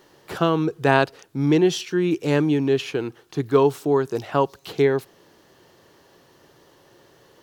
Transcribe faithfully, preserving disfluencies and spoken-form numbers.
come that ministry ammunition to go forth and help care.